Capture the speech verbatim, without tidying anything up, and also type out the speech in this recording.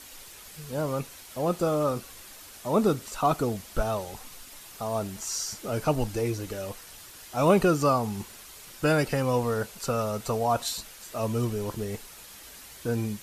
Yeah, man. I went to I went to Taco Bell on a couple days ago. I went because um Bennett came over to to watch a movie with me. Then